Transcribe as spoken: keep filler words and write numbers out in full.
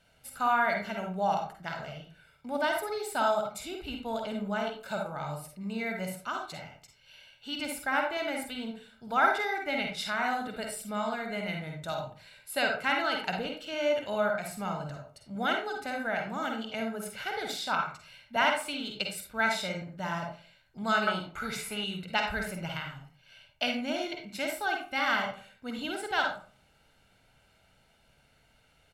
car and kind of walk that way. Well, that's when he saw two people in white coveralls near this object. He described them as being larger than a child, but smaller than an adult. So kind of like a big kid or a small adult. One looked over at Lonnie and was kind of shocked. That's the expression that Lonnie perceived that person to have. And then, just like that, when he was about